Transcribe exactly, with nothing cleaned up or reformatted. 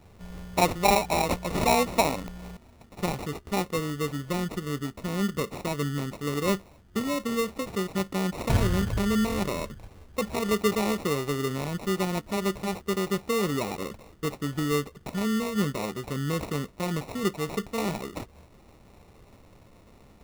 Advancing. Cass's property was eventually returned, but seven months later, the A B officials have gone silent on the matter. The public is also awaiting answers on a public hospital's authority audit, which revealed ten million dollars in missing pharmaceutical supplies.